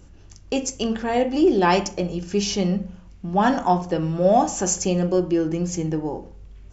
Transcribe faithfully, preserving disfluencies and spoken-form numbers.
It's incredibly light and efficient, one of the more sustainable buildings in the world